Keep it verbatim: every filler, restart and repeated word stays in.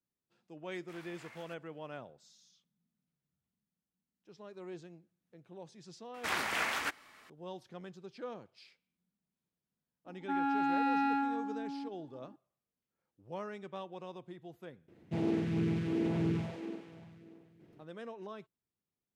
the way that it is upon everyone else. Just like there is in, in Colossae society. The world's come into the church. And you're going to get a church where everyone's looking over their shoulder, worrying about what other people think. And they may not like